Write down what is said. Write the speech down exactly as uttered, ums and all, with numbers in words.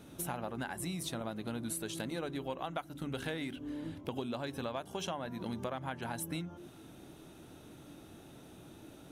سروران عزیز، شنوندگان دوست داشتنی رادیو قرآن، وقتتون بخیر. به قله های تلاوت خوش آمدید. امیدوارم هر جا هستین